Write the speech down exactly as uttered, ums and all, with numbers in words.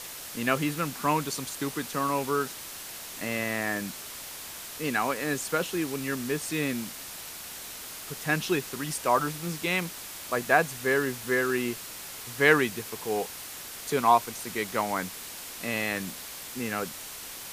You know, he's been prone to some stupid turnovers, and, you know, and especially when you're missing potentially three starters in this game, like, that's very, very, very difficult to an offense to get going. And, you know,